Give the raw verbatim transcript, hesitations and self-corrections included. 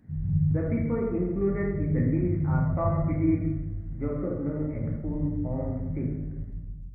The people included in the list are Tom Phillips, Joseph Ng and Oon Ong Stee.